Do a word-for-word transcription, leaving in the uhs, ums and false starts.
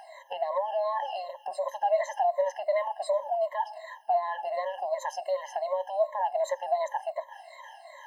y la moda y por supuesto también las instalaciones que tenemos que son únicas para el Pirineo Lugués, así que les animo a todos para que no se pierdan esta cita.